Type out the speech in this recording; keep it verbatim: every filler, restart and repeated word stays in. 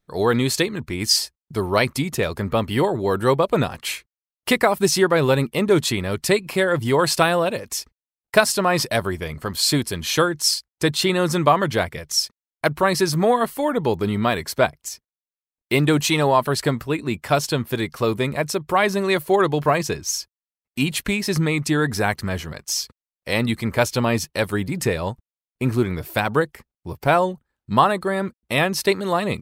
or a new statement piece, the right detail can bump your wardrobe up a notch. Kick off this year by letting Indochino take care of your style edit. Customize everything from suits and shirts to chinos and bomber jackets at prices more affordable than you might expect. Indochino offers completely custom-fitted clothing at surprisingly affordable prices. Each piece is made to your exact measurements, and you can customize every detail, including the fabric, lapel, monogram, and statement lining.